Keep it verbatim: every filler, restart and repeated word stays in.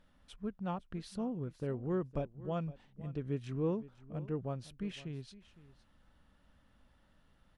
This would not be so if there were but one individual under one species.